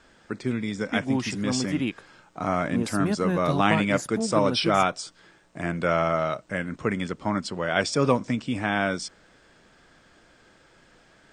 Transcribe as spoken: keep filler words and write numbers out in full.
бегущих на материк. Несметная толпа испуганных and uh, and putting his opponents away. I still don't think he has